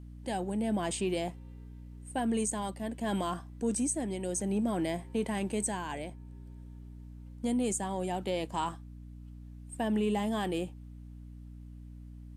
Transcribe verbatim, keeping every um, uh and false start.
That when they marched, family saw can't come, Bujis and Yenos and Imone, the time Kezare. Yanis are out there car. Family lying on it.